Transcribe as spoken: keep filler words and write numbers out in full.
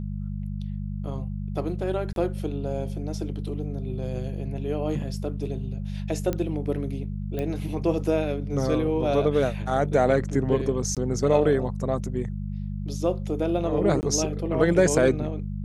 آه. طب أنت إيه رأيك طيب في ال في الناس اللي بتقول إن ال إن الAI هيستبدل ال هيستبدل المبرمجين؟ لإن الموضوع ده بالنسبة لي آه، الموضوع ده هو بيعدّي عليّا كتير ب برضه، بس بالنسبة لي عمري ما آه. اقتنعت بيه. بالضبط، ده اللي أنا عمري باقوله هس والله طول الراجل عمري ده باقول إن هيساعدني. هو